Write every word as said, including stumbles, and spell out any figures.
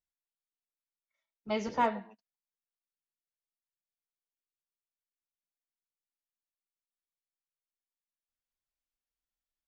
Mas o cabelo.